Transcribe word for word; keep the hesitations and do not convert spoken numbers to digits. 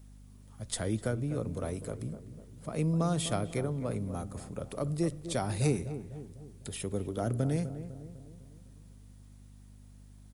अच्छाई का भी और बुराई का भी। व इम्मा शाकिरम व इम्मा कफूरा, तो अब जो चाहे तो शुक्रगुजार बने